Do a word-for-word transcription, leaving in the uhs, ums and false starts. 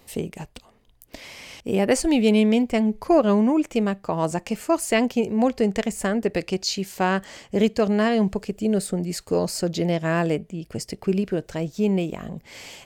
fegato. E adesso mi viene in mente ancora un'ultima cosa che forse è anche molto interessante perché ci fa ritornare un pochettino su un discorso generale di questo equilibrio tra yin e yang.